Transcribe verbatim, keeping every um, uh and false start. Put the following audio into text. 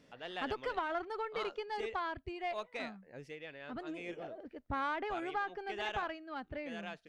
അതൊക്കെ വളർന്നുകൊണ്ടിരിക്കുന്ന ഒരു പാർട്ടിയുടെ പാടെ ഒഴിവാക്കുന്നതിന് പറയുന്നു, അത്രേ ഉള്ളൂ.